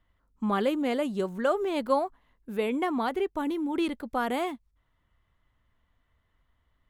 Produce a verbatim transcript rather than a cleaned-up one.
மலை மேல எவ்ளோ மேகம்... வெண்ணெய் மாதிரி பனி மூடிருக்கு பாரேன்...